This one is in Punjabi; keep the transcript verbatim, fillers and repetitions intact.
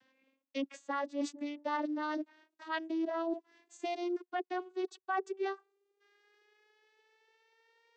ਇੱਕ ਸਾਜ਼ਿਸ਼ ਦੇ ਡਰ ਨਾਲ ਖਾਂਡੀ ਰਾਓ ਸੇਰਿੰਗਪਟਮ ਵਿੱਚ ਭੱਜ ਗਿਆ।